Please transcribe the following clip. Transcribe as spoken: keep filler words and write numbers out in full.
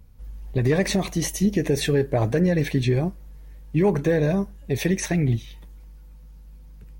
La direction artistique est assurée par Daniel Efliger, Jörg Dehler et Felix Rengli.